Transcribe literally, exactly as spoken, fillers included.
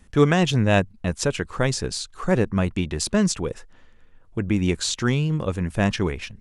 To imagine that, at such a crisis, credit might be dispensed with would be the extreme of infatuation.